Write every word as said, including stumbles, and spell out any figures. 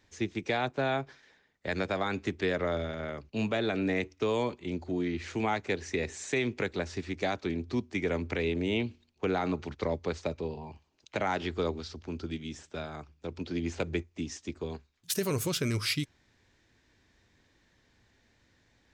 classificata è andata avanti per uh, un bell'annetto in cui Schumacher si è sempre classificato in tutti i Gran Premi. Quell'anno purtroppo è stato tragico da questo punto di vista, dal punto di vista bettistico. Stefano forse ne uscì